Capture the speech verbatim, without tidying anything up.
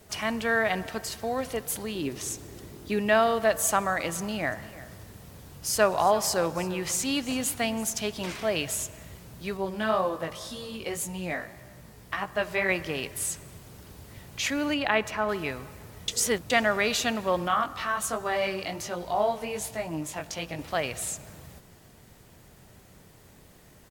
tender and puts forth its leaves, you know that summer is near. So also, when you see these things taking place, you will know that he is near, at the very gates. Truly, I tell you, this generation will not pass away until all these things have taken place.